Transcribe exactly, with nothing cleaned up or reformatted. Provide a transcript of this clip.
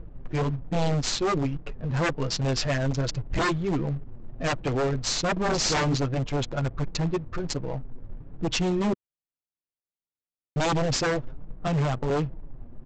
being so weak and helpless in his hands as to pay you, afterwards, several sums of interest on a pretended principal, which he knew made himself, unhappily,